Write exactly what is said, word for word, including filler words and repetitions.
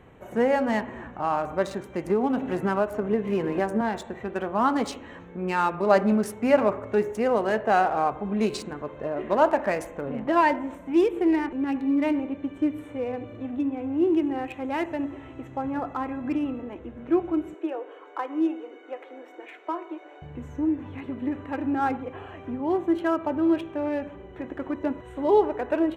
сцены, с больших стадионов признаваться в любви. Но я знаю, что Федор Иванович был одним из первых, кто сделал это публично. Вот была такая история? Да, действительно. На генеральной репетиции Евгения Онегина Шаляпин исполнял арию Гремина, и вдруг он спел: «Онегин, я клянусь на шпаге, безумно я люблю торнаги». И он сначала подумал, что это какое-то слово, которое